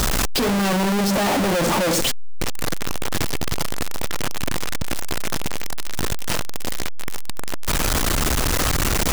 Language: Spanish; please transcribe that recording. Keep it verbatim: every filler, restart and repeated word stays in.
que no me gusta de los Huskies.